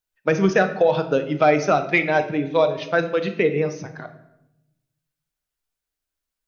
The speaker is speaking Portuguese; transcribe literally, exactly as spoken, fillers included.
Mas se você acorda e vai, sei lá, treinar três horas, faz uma diferença, cara.